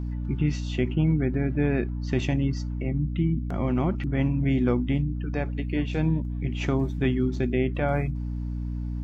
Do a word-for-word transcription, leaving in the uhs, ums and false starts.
it is checking whether the session is empty or not. When we logged into the application, it shows the user data